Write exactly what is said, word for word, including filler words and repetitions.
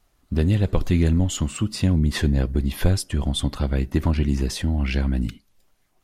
Daniel apporte également son soutien au missionnaire Boniface durant son travail d'évangélisation en Germanie.